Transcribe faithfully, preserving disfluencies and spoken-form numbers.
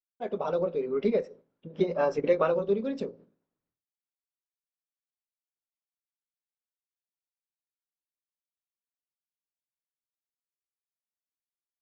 একটু ভালো করে তৈরি করো, ঠিক আছে? তুমি কি সিভিটাকে ভালো করে তৈরি করেছো?